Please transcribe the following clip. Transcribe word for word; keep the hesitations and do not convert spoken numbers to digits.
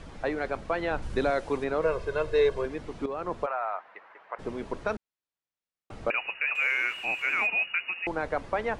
hay una campaña de la Coordinadora Nacional de Movimientos Ciudadanos para, que es parte muy importante, para una campaña